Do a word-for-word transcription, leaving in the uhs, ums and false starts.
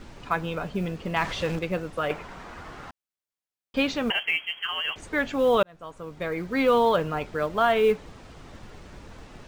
talking about human connection, because it's like vacation spiritual, and it's also very real and like real life.